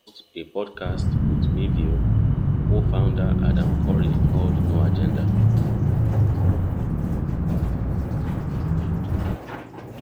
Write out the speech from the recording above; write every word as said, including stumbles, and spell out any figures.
a podcast with Mavio, co-founder Adam Corey called No Agenda.